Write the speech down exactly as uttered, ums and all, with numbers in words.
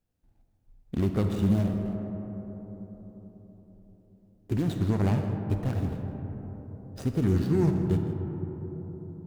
Les coccinelles. Eh bien, ce jour-là est arrivé. C'était le jour de